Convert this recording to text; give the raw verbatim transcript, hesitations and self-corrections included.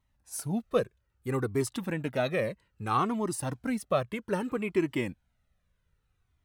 Super! என்னோட best ஃப்ரெண்டுக்காக நானும் ஒரு சர்ப்ரைஸ் பார்ட்டி பிளான் பண்ணிட்டு இருக்கேன்.